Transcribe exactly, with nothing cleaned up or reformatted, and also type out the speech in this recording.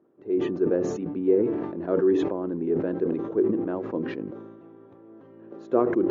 limitations of S C B A, and how to respond in the event of an equipment malfunction. Stocked with